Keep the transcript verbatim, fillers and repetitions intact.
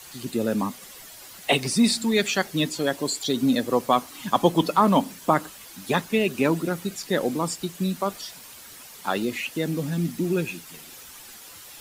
dilema. Existuje však něco jako střední Evropa? A pokud ano, pak jaké geografické oblasti k ní patří? A ještě mnohem důležitěji,